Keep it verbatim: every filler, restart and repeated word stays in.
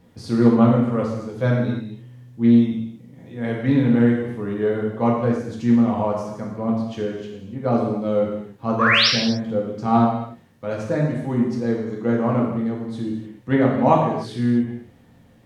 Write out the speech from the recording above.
a surreal moment for us as a family. We you know, have been in America for a year. God placed this dream on our hearts to come plant a church, and you guys will know how that's changed over time. But I stand before you today with the great honor of being able to bring up Marcus, who